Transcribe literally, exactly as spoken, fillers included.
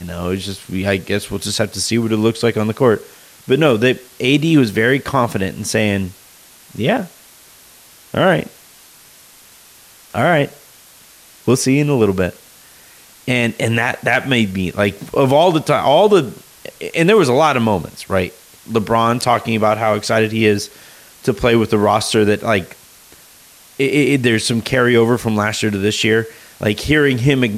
You know, it's just we. I guess we'll just have to see what it looks like on the court. But no, the A D was very confident in saying, "Yeah, all right, all right, we'll see you in a little bit." And and that that made me like of all the time, all the, and there was a lot of moments, right? LeBron talking about how excited he is to play with the roster that like it, it, there's some carryover from last year to this year. Like hearing him